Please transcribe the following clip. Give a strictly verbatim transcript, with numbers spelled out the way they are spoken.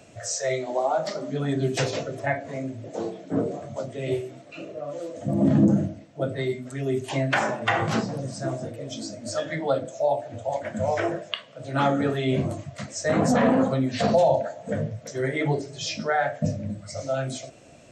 saying a lot, but really they're just protecting what they what they really can say. It sounds like interesting. Some people like talk and talk and talk, but they're not really saying something. Because when you talk, you're able to distract sometimes from